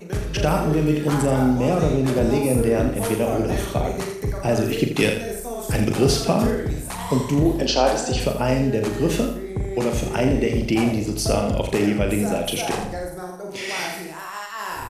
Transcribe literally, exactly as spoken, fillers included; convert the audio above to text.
Starten wir mit unseren mehr oder weniger legendären Entweder-oder-Fragen. Also ich gebe dir ein Begriffspaar und du entscheidest dich für einen der Begriffe oder für eine der Ideen, die sozusagen auf der jeweiligen Seite stehen.